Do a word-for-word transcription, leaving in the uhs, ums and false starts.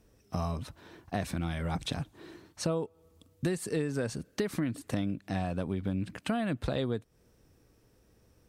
of F and I Rap Chat. So this is a different thing uh, that we've been trying to play with.